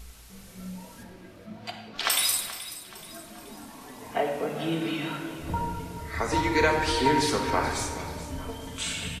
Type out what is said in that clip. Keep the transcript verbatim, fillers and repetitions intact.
I forgive you. How did you get up here so fast?